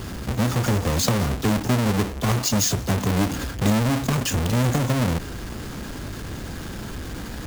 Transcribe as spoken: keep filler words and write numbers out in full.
我發現何秀蘭被判六百至十八個月，連續八場嘅香港人